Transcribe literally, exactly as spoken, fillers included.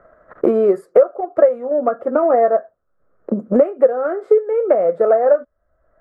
Isso. Eu comprei uma que não era nem grande nem média, ela era